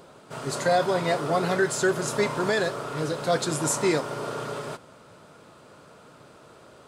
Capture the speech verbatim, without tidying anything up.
is traveling at one hundred surface feet per minute as it touches the steel.